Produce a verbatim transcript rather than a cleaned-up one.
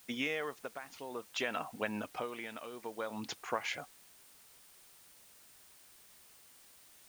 the year of the Battle of Jena, when Napoleon overwhelmed Prussia.